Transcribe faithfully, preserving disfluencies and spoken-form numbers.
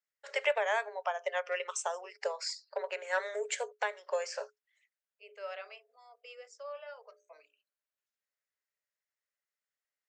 estoy preparada como para tener problemas adultos, como que me da mucho pánico eso. ¿Y tú ahora mismo vives sola o con tu familia?